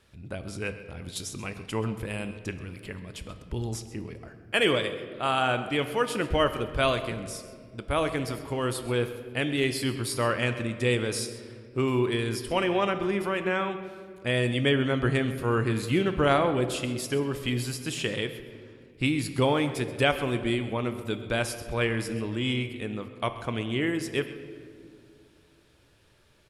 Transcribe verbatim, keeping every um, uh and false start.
And that was it. I was just a Michael Jordan fan. Didn't really care much about the Bulls. Here we are. Anyway, uh, the unfortunate part for the Pelicans, the Pelicans, of course, with N B A superstar Anthony Davis, who is twenty-one, I believe, right now. And you may remember him for his unibrow, which he still refuses to shave. He's going to definitely be one of the best players in the league in the upcoming years, if